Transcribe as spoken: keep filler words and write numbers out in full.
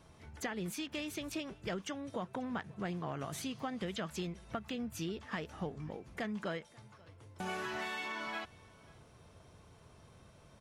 澤連斯基聲稱有中國公民為俄羅斯軍隊作戰，北京指係毫無根據。